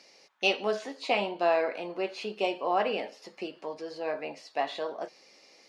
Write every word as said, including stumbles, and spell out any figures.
It was the chamber in which he gave audience to people deserving special attention.